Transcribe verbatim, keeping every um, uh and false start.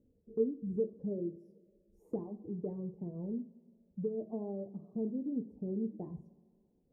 eight zip codes south of downtown, there are one hundred ten fast